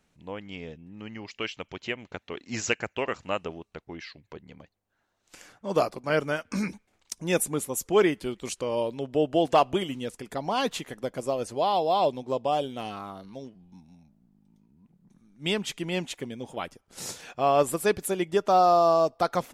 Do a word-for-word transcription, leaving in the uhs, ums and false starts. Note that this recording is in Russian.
но не, ну не уж точно по тем, из-за которых надо вот такой шум поднимать. Ну да, тут, наверное, нет смысла спорить, то, что, ну, Бол-Бол, да, были несколько матчей, когда казалось, вау-вау, ну, глобально, ну, мемчики мемчиками, ну, хватит. А, зацепится ли где-то Така